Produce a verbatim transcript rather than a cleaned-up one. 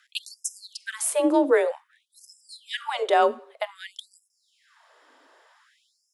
A single room, one window, and one